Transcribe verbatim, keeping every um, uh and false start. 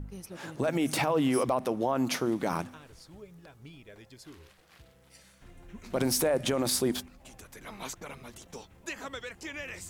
Let me tell you about the one true God. But instead, Jonah sleeps. Quítate la máscara, maldito. Déjame ver quién eres.